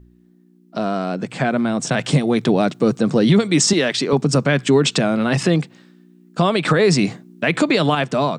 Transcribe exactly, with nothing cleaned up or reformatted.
uh, the Catamounts, and I can't wait to watch both of them play. U M B C actually opens up at Georgetown, and I think, call me crazy, that could be a live dog.